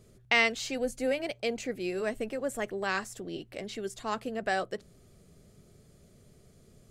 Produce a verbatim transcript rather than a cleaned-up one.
And she was doing an interview, I think it was like last week, and she was talking about the